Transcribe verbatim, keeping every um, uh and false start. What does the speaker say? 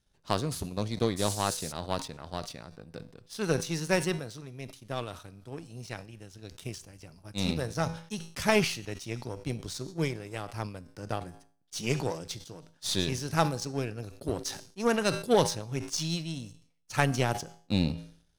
好像什么东西都一定要花钱啊，花钱啊，花钱啊等等的。是的，其实在这本书里面提到了很多影响力的这个 case 来讲的话，嗯、基本上一开始的结果并不是为了要他们得到的结果而去做的，是其实他们是为了那个过程，因为那个过程会激励参加者。嗯，